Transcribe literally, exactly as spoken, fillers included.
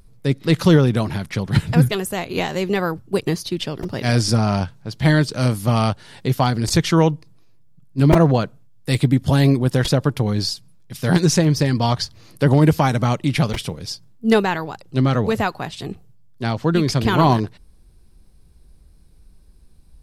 They they clearly don't have children. I was going to say, yeah, they've never witnessed two children play. As uh, as parents of uh, a five and a six year old, no matter what, they could be playing with their separate toys. If they're in the same sandbox, they're going to fight about each other's toys. No matter what. No matter what. Without question. Now, if we're doing something wrong,